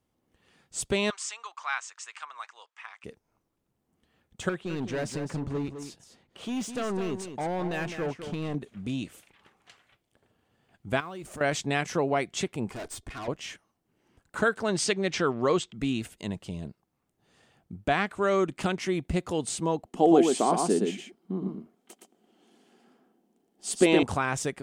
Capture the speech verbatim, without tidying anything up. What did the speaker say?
Spam single classics. They come in like a little packet. Turkey, Turkey and dressing, dressing completes. completes. Keystone, Keystone Meats, all, all natural, natural canned beef. Valley Fresh natural white chicken cuts pouch. Kirkland Signature roast beef in a can. Backroad Country pickled smoked Polish, Polish sausage. sausage. Hmm. Spam, Spam classic